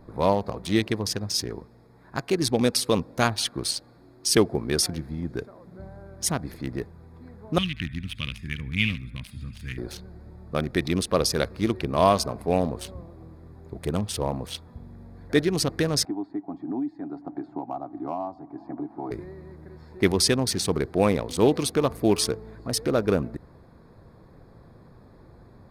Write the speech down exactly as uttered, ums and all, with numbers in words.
Volta ao dia que você nasceu. Aqueles momentos fantásticos, seu começo de vida. Sabe, filha, não lhe pedimos para ser heroína dos nossos anseios. Não lhe pedimos para ser aquilo que nós não fomos, o que não somos. Pedimos apenas que você continue sendo esta pessoa maravilhosa que sempre foi. Que você não se sobreponha aos outros pela força, mas pela grandeza.